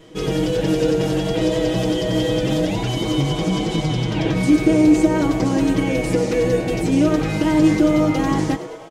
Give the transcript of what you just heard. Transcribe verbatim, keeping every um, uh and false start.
自転車をこいで急ぐ道を街灯が